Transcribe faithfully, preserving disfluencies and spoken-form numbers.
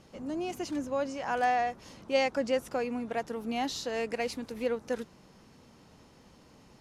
No nie jesteśmy z Łodzi, ale ja jako dziecko i mój brat również graliśmy tu w wielu